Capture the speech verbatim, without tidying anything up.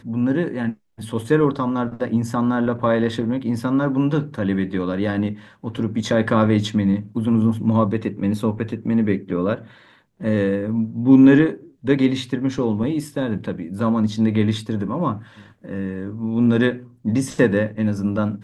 Bunları yani sosyal ortamlarda insanlarla paylaşabilmek, insanlar bunu da talep ediyorlar. Yani oturup bir çay kahve içmeni, uzun uzun muhabbet etmeni, sohbet etmeni bekliyorlar. Ee, bunları da geliştirmiş olmayı isterdim tabii. Zaman içinde geliştirdim ama e, bunları lisede en azından